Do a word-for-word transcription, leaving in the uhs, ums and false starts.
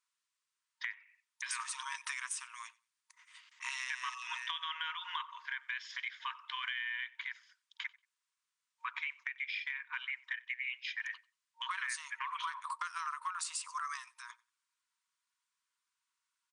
Esclusivamente grazie a lui. E appunto Donnarumma potrebbe essere il fattore che, che, che impedisce all'Inter di vincere. Quello sì, quello, quello sì sicuramente.